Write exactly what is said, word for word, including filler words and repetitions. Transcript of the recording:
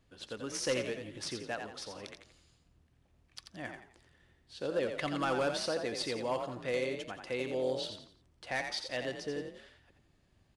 But let's save it and you can see what that looks like. There. So they would come to my website, they would see a welcome page, my tables, text edited.